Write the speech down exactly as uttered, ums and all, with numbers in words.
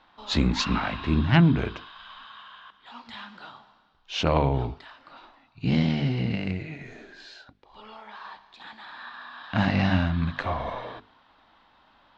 since nineteen hundred. Long time ago. So, long time ago. Yes, I am called